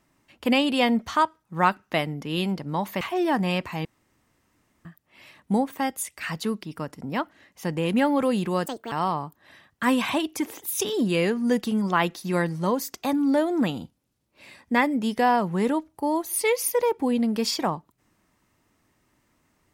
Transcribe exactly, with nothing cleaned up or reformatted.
Canadian pop rock 밴드인 The Moffat 팔 년에 발 Moffat 가족이거든요. 그래서 네 명으로 이루어져 있고요. I hate to see you looking like you're lost and lonely. 난 네가 외롭고 쓸쓸해 보이는 게 싫어.